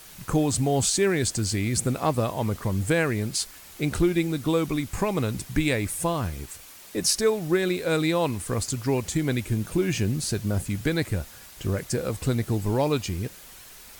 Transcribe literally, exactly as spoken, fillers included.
cause more serious disease than other Omicron variants, including the globally prominent B A five. It's still really early on for us to draw too many conclusions, said Matthew Binnicker, Director of Clinical Virology.